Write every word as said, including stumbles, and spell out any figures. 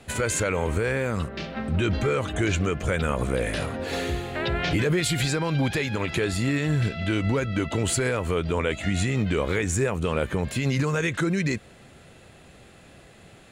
face à l'envers, de peur que je me prenne un revers. Il avait suffisamment de bouteilles dans le casier, de boîtes de conserve dans la cuisine, de réserves dans la cantine. Il en avait connu des...